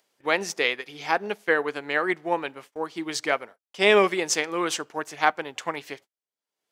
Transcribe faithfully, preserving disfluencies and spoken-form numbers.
Wednesday that he had an affair with a married woman before he was governor. K M O V in Saint Louis reports it happened in twenty fifteen.